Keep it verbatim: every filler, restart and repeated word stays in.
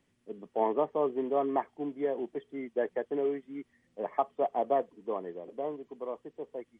به پانزده سال زندان محکوم بیه و پشتی در کتن اویجی حبس ابد دانه داره. بنده که براستی تصاکی